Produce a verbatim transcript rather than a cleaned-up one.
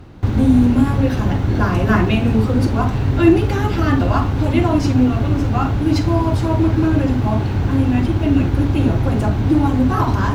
ดีมากเลยค่ะหลายหลายเมนูคือรู้สึกว่าเอ้ยไม่กล้าทานแต่ว่าพอได้ลองชิมเราก็รู้สึกว่าเฮ้ยชอบชอบมากๆเลยเฉพาะอะไรนะที่เป็นเหมือนก๋วยเตี๋ยวก๋วยจั๊บยวนหรือเปล่าคะ